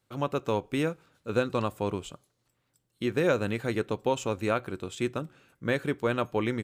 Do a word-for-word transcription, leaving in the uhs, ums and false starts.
πράγματα τα οποία δεν τον αφορούσαν. Ιδέα δεν είχα για το πόσο αδιάκριτος ήταν, μέχρι που ένα πολύ